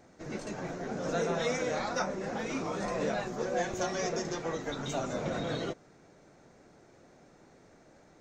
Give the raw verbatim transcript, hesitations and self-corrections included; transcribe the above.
സമയത്തിന്റെ